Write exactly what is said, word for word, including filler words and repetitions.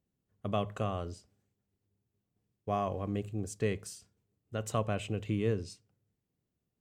about cars. Wow, I'm making mistakes. That's how passionate he is.